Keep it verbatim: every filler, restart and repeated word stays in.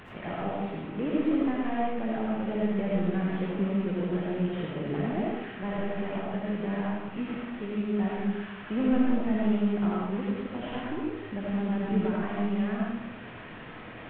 Lebensunterhalt dann auch wieder mit der Benachrichtigung berührt nicht so lange, weil es ja auch dafür da ist, eben dann jungen Unternehmen auch Luft zu verschaffen, dass man dann über ein Jahr